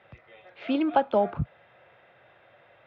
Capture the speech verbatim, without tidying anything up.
фильм потоп